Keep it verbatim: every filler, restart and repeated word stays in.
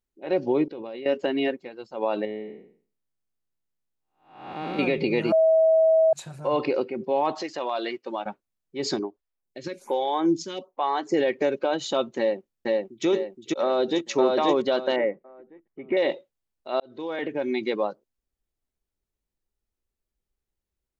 अरे वही तो भाई यार, तनी यार कैसा सवाल है। ठीक है ठीक है ठीक। अच्छा सा। ओके ओके, बहुत सही सवाल है ये तुम्हारा। ये सुनो, ऐसा कौन सा पांच लेटर का शब्द है जो जो अ, जो अ, छोटा जो हो जाता है, ठीक है, अ, दो ऐड करने के बाद।